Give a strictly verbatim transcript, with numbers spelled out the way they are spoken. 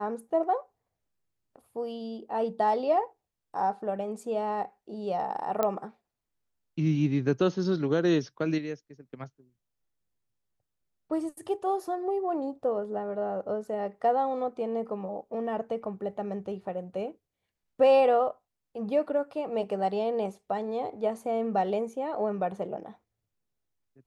Ámsterdam, fui a Italia, a Florencia y a Roma. Y de todos esos lugares, ¿cuál dirías que es el que más te gusta? Pues es que todos son muy bonitos, la verdad. O sea, cada uno tiene como un arte completamente diferente, pero yo creo que me quedaría en España, ya sea en Valencia o en Barcelona.